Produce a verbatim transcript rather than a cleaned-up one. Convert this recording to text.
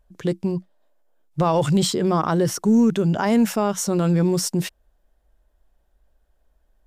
blicken, war auch nicht immer alles gut und einfach, sondern wir mussten